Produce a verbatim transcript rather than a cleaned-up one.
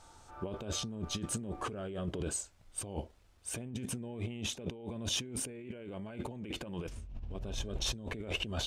私の実のクライアントです。そう。先日納品した動画の修正依頼が舞い込んできたのです。私は血の気が引きました。